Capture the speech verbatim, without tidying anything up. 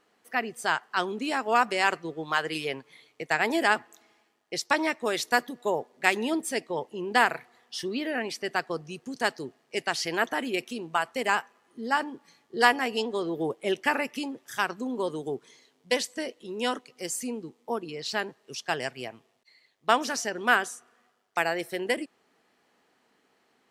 ordezkaritza handiagoa behar dugu Madrilen. Eta gainera, Espainiako estatuko gainontzeko indar subiranistetako diputatu eta senatariekin batera lan, lana egingo dugu, elkarrekin jardungo dugu. Beste inork ezin du hori esan Euskal Herrian. Vamos a ser más para defender